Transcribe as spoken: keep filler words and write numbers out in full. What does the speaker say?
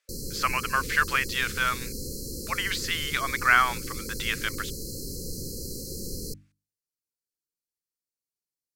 Some of them are pure play D F M. What do you see on the ground from the D F M perspective?